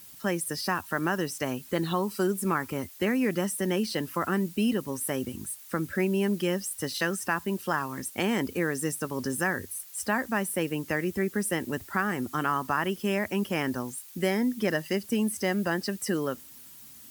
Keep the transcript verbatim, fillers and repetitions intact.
place to shop for Mother's Day than Whole Foods Market. They're your destination for unbeatable savings, from premium gifts to show-stopping flowers and irresistible desserts. Start by saving thirty-three percent with Prime on all body care and candles. Then get a fifteen-stem bunch of tulips